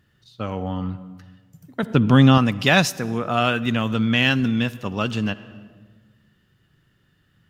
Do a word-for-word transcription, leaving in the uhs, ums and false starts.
So um, we have to bring on the guest. Uh, you know, the man, the myth, the legend that